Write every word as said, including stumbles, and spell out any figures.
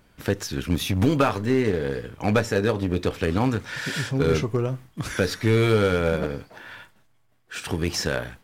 En fait, je me suis bombardé euh, ambassadeur du Butterflyland. Ils sont où euh, le chocolat ? Parce que euh, je trouvais que ça,